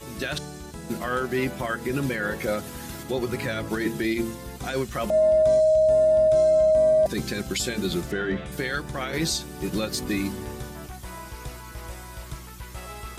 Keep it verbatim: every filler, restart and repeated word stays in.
destination R V park in America, what would the cap rate be? I would probably think ten percent is a very fair price. It lets the